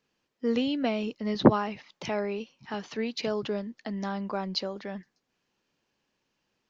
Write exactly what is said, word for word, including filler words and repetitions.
Lee May and his wife, Terry, have three children and nine grandchildren.